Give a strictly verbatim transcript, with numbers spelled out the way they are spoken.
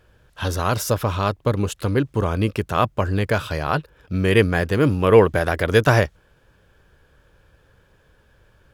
ہزار صفحات پر مشتمل پرانی کتاب پڑھنے کا خیال میرے معدے میں مروڑ پیدا کر دیتا ہے۔